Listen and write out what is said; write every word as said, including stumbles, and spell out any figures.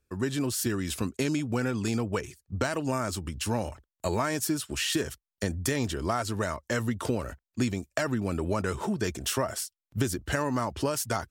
Original series from Emmy winner Lena Waithe. Battle lines will be drawn, alliances will shift, and danger lies around every corner, leaving everyone to wonder who they can trust. Visit Paramount Plus dot